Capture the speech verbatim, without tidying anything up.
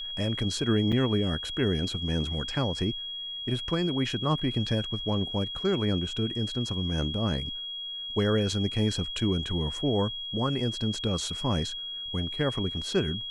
and considering merely our experience of man's mortality, it is plain that we should not be content with one quite clearly understood instance of a man dying, whereas in the case of two and two are four, one instance does suffice, when carefully considered,